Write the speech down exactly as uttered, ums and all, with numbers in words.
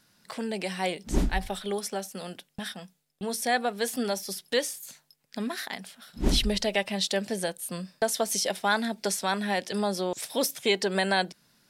Kunde geheilt. Einfach loslassen und machen. Du musst selber wissen, dass du es bist. Dann mach einfach. Ich möchte da gar keinen Stempel setzen. Das, was ich erfahren habe, das waren halt immer so frustrierte Männer.